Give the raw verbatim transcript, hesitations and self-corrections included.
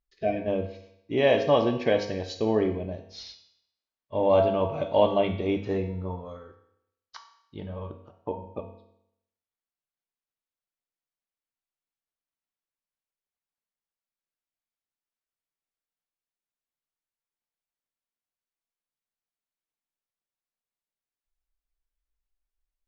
kind of, yeah, it's not as interesting a story when it's, oh, I don't know, about online dating or, you know, po- po-